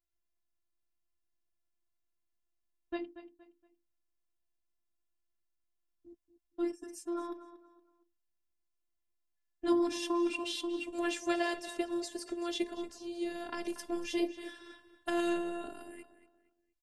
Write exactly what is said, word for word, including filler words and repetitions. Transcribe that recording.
Oui, c'est ça. Non, on change, on change. Moi, je vois la différence parce que moi, j'ai grandi euh, à l'étranger. Euh,